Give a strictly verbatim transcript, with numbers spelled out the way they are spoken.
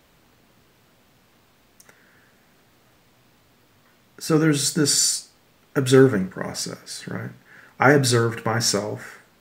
So there's this observing process, right? I observed myself